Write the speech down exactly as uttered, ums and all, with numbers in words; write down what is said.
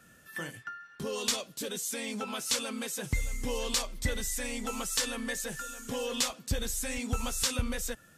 Friend. Pull up to the scene with my ceiling missing. Pull up to the scene with my ceiling missing. Pull up to the scene with my ceiling missing.